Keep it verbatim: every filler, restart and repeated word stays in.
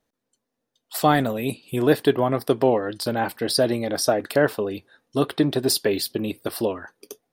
Finally, he lifted one of the boards and after setting it aside carefully, looked into the space beneath the floor.